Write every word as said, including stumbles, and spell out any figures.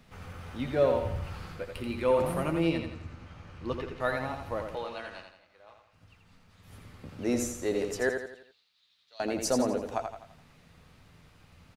You go, but can you go in front of me and look at the parking lot before I pull in there and then get out? These idiots here. So I need someone to park.